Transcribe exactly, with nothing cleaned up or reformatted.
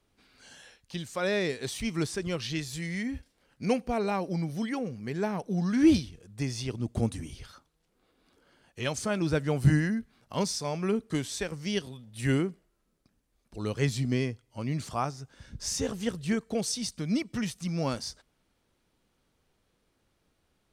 qu'il fallait suivre le Seigneur Jésus, non pas là où nous voulions, mais là où lui désire nous conduire. Et enfin, nous avions vu ensemble que servir Dieu, pour le résumer en une phrase, servir Dieu consiste ni plus ni moins